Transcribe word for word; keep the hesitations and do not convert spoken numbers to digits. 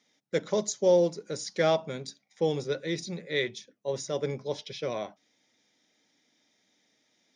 The Cotswold Escarpment forms the eastern edge of southern Gloucestershire.